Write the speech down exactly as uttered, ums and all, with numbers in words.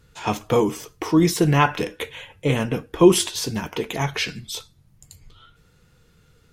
have both presynaptic and postsynaptic actions.